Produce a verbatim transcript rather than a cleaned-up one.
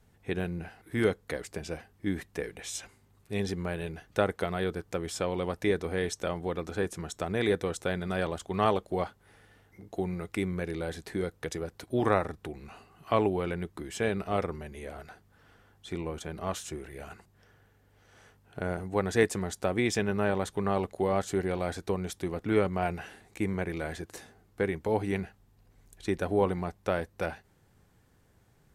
heidän hyökkäystensä yhteydessä. Ensimmäinen tarkkaan ajoitettavissa oleva tieto heistä on vuodelta seitsemänsataaneljätoista ennen ajanlaskun alkua, kun kimmeriläiset hyökkäsivät Urartun alueelle nykyiseen Armeniaan, silloiseen Assyriaan. Vuonna seitsemänsataaviisi ennen ajanlaskun alkua assyrialaiset onnistuivat lyömään kimmeriläiset perin pohjin siitä huolimatta, että